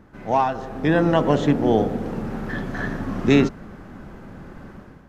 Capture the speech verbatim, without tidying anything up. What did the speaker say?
was Hiranyakashipu, this